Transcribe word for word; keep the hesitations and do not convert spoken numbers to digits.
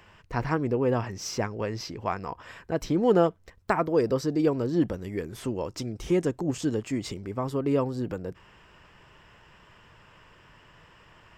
榻榻米的味道很香，我很喜欢哦。那题目呢，大多也都是利用了日本的元素哦，紧贴着故事的剧情，比方说利用日本的